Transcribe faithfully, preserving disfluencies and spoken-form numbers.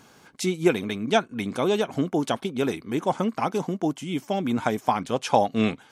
自二零零一年九一一恐怖襲擊以嚟，美國響打擊恐怖主義方面係犯咗錯誤。